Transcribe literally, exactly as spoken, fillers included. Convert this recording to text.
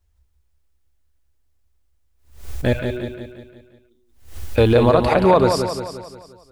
الامارات حلوه بس